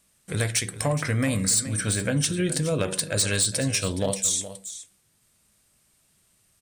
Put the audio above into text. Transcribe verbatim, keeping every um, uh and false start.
Electric Park remains, which was eventually redeveloped as residential lots.